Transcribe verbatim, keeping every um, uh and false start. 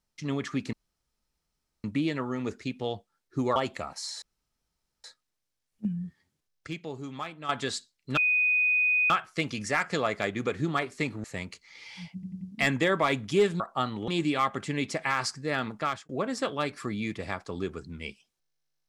in which we can be in a room with people who are like us. Mm-hmm. People who might not just not, not think exactly like I do, but who might think, think, and thereby give me the opportunity to ask them, gosh, what is it like for you to have to live with me?